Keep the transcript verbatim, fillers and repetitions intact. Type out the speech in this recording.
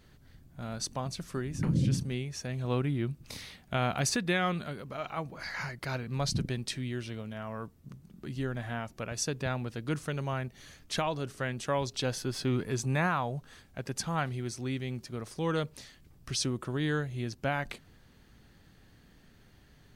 uh, sponsor-free, so it's just me saying hello to you. Uh, I sit down, uh, I, God, it must have been two years ago now, or a year and a half, but I sat down with a good friend of mine, childhood friend, Charles Justice, who is now, at the time, he was leaving to go to Florida, pursue a career. He is back